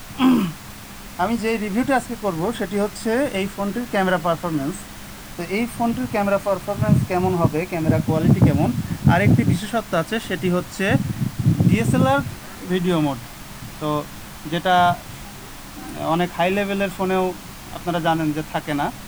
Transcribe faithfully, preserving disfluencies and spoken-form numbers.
আমি যে রিভিউটা আজকে করব সেটি হচ্ছে এই ফোনটির ক্যামেরা পারফরমেন্স। তো এই ফোনটির ক্যামেরা পারফরমেন্স কেমন হবে, ক্যামেরা কোয়ালিটি কেমন, আরেকটি বিশেষত্ব আছে সেটি হচ্ছে ডিএসএলআর ভিডিও মোড। তো যেটা অনেক হাই লেভেলের ফোনেও আপনারা জানেন যে থাকে না।